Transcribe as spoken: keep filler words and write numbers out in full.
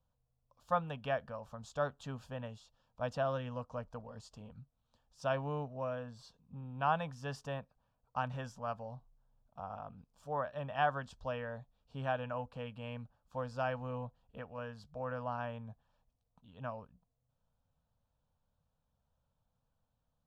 from the get-go, from start to finish, Vitality looked like the worst team. ZywOo was non-existent on his level. Um, for an average player, he had an okay game. For ZywOo, it was borderline, you know,